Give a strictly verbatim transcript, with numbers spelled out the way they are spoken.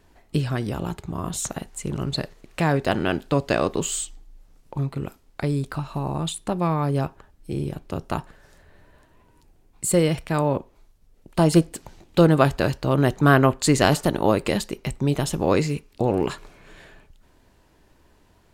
ihan jalat maassa. Et silloin se käytännön toteutus on kyllä aika haastavaa ja, ja tota, se ei ehkä ole, tai sitten toinen vaihtoehto on, että mä en ole sisäistänyt oikeasti, että mitä se voisi olla.